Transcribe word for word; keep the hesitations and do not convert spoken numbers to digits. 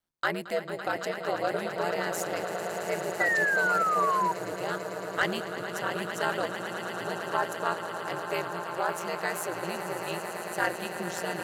आनी त्या बुकाचें कवरूय बरें आसलें. तें बुकाचें कवर पळोवन भुरग्यांक आनीक उत्साहीत जालो बूक वाचपाक आनी तें बूक वाचलें काय सगळीं भुरगीं सारकीं खूश जालीं.